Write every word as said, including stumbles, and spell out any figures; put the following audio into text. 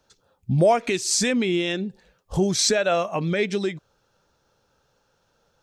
Marcus Semien, who set a, a major league